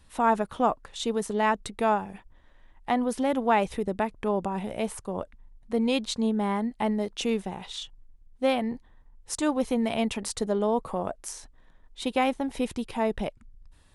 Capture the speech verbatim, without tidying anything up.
Five o'clock she was allowed to go, and was led away through the back door by her escort, the Nizhny man and the Chuvash. Then, still within the entrance to the law courts, she gave them fifty kopek.